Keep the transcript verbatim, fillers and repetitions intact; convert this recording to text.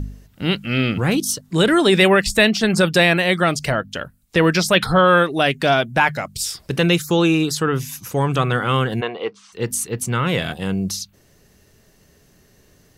Mm-mm. Right? Literally, they were extensions of Diana Agron's character. They were just like her, like uh, backups. But then they fully sort of formed on their own, and then it's it's it's Naya, and